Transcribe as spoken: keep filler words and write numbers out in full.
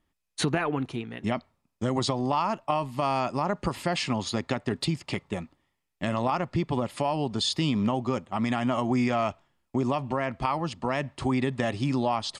So that one came in. Yep. There was a lot of uh, a lot of professionals that got their teeth kicked in, and a lot of people that followed the steam. No good. I mean, I know we uh, we love Brad Powers. Brad tweeted that he lost